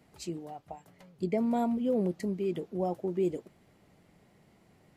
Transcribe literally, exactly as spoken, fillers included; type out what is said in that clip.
cewa fa idan ma yau mutum bai da uwa ko bai da